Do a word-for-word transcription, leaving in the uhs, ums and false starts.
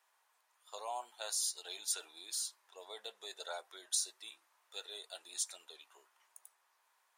Huron has rail service provided by the Rapid City, Perry and Eastern Railroad.